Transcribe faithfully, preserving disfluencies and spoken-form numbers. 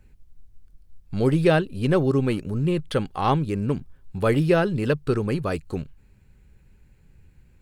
மொழியால் இனஒருமை முன்னேற்றம் ஆம்என்னும் வழியால் நிலப்பெருமை வாய்க்கும்.